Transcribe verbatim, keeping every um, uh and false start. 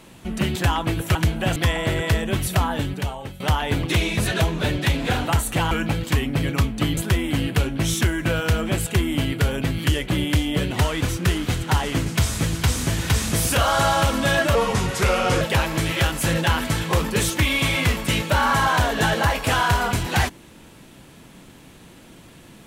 Die Klamen fanden das Mädels fallen drauf rein. Diese dummen Dinge, was kann klingen und ins Leben Schöneres geben? Wir gehen heute nicht heim. Sonnenuntergang die ganze Nacht und es spielt die Balalaika.